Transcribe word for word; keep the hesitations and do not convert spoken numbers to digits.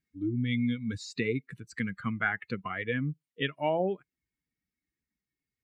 looming mistake that's going to come back to bite him. It all